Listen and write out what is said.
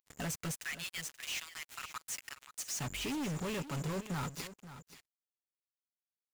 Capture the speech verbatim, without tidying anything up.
распространение запрещенной информации, информации в сообщении более подробно.